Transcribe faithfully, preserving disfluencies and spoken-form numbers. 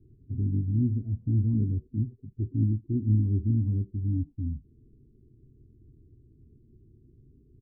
de l'église à Saint-Jean-le-Baptiste peut indiquer une origine relativement ancienne.